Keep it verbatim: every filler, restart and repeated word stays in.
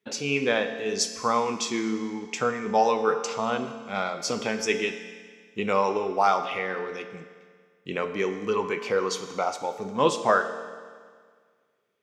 A team that is prone to turning the ball over a ton. Um, sometimes they get, you know, a little wild hair where they can, you know, be a little bit careless with the basketball. For the most part,